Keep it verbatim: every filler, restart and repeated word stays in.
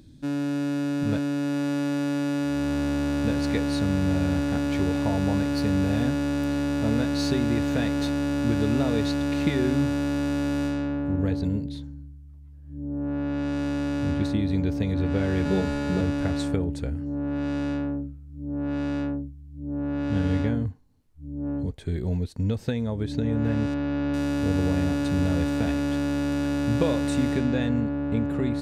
Let, let's get some uh, actual harmonics in there, and let's see the effect with the lowest Q resonance. I'm just using the thing as a variable low pass filter. There we go. Or to almost nothing, obviously, and then all the way out to no effect. But you can then increase